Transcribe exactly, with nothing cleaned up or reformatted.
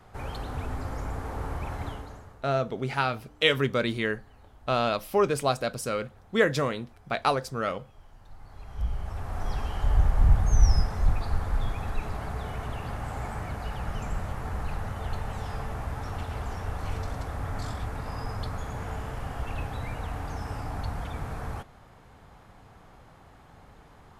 Uh, but we have everybody here. Uh, for this last episode, we are joined by Alex Moreau.